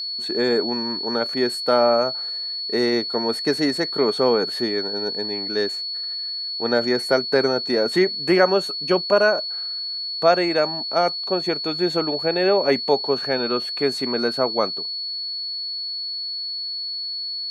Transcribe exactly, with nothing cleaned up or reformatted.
eh, un- una fiesta, eh, ¿cómo es que se dice? Crossover, sí, en, en- en inglés. Una fiesta alternativa. Sí, digamos, yo para, para ir a, a conciertos de solo un género, hay pocos géneros que sí me les aguanto.